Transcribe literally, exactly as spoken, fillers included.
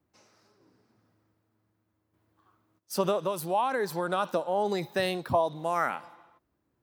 So th- those waters were not the only thing called Mara.